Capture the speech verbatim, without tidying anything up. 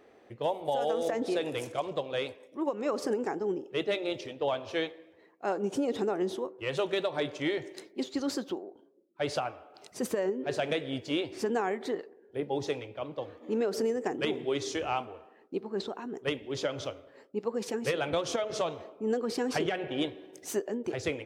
如果冇聖靈感動你，如果沒有聖靈感動你，你聽見傳道人說，呃，你聽見傳道人說，耶穌基督係主，耶穌基督是主，係神，是神，係神嘅兒子，神的兒子。你冇聖靈感動，你沒有聖靈的感動，你唔會說阿門，你不會說阿門，你唔會相信，你不會相信，你能夠相信，你能夠相信係恩典，是恩典，係聖靈。